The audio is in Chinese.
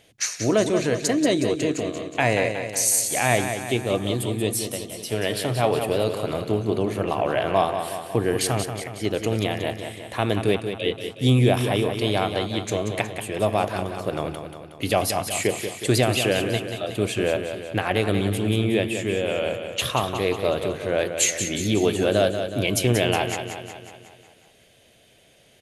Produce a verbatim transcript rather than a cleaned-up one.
除了就是真的有这种爱喜爱这个民族乐器的年轻人，剩下我觉得可能多数都是老人了，或者是上了年纪的中年人，他们对音乐还有这样的一种感觉的话，他们可能比较想去，就像是那个就是拿这个民族音乐去唱这个就是曲艺，我觉得年轻人来说。